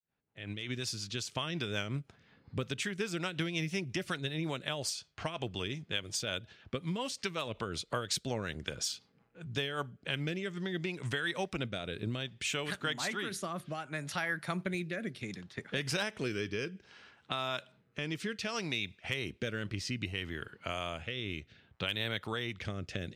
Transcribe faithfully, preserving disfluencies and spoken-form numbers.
And maybe this is just fine to them. But the truth is they're not doing anything different than anyone else, probably. They haven't said. But most developers are exploring this. They're and many of them are being very open about it. In my show with Greg Street, Microsoft bought an entire company dedicated to it. Exactly, they did. Uh, and if you're telling me, hey, better N P C behavior, uh, hey, dynamic raid content